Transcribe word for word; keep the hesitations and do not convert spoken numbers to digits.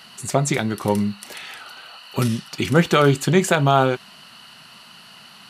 zwanzig angekommen. Und ich möchte euch zunächst einmal